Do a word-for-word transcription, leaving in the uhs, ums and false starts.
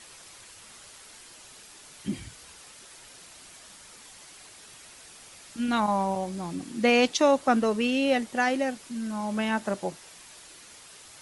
No, no, no. De hecho, cuando vi el tráiler no me atrapó.